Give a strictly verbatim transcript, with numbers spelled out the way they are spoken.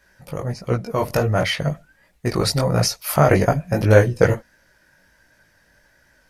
Province of Dalmatia, it was known as Faria and later.